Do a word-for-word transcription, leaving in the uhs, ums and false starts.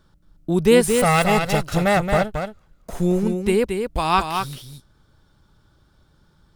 उ'दे सारे जख्मै पर खून ते पाक ही।